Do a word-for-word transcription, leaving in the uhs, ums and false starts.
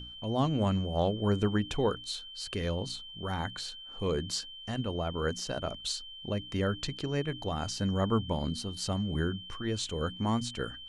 Along one wall were the retorts, scales, racks, hoods, and elaborate setups, like the articulated glass and rubber bones of some weird prehistoric monster.